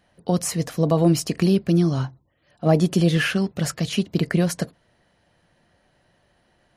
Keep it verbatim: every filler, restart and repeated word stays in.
отсвет в лобовом стекле и поняла. Водитель решил проскочить перекресток